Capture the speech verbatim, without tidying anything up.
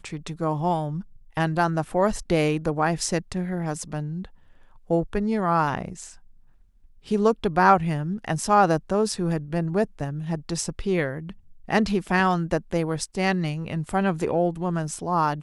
to go home, and on the fourth day the wife said to her husband, "Open your eyes." He looked about him and saw that those who had been with them had disappeared, and he found that they were standing in front of the old woman's lodge